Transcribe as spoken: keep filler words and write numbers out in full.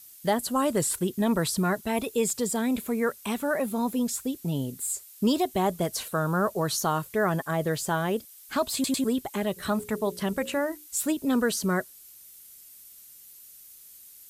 That's why the Sleep Number Smart Bed is designed for your ever-evolving sleep needs. Need a bed that's firmer or softer on either side? Helps you sleep at a comfortable temperature? Sleep Number Smart